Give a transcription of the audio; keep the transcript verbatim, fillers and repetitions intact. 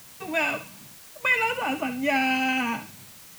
แบบไม่รักษาสัญญา